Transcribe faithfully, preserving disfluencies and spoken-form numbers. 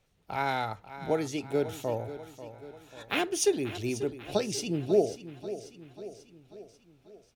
Ah, what is it good for? Absolutely replacing warp.